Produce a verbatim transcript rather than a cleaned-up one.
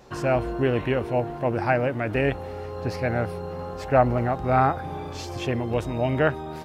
Itself really beautiful, probably the highlight of my day, just kind of scrambling up that. Just a shame it wasn't longer.